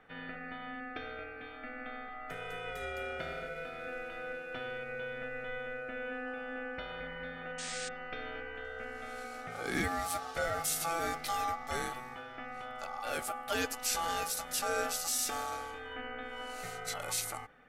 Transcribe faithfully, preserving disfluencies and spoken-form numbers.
Here's a bird stuck in a bed. I'll never get the chance to taste the sun. Just from